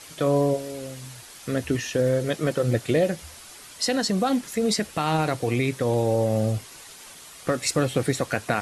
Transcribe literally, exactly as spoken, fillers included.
το, με, τους, με, με τον Leclerc σε ένα συμβάν που θύμισε πάρα πολύ το, τις πρώτες στροφές στο Κατάρ.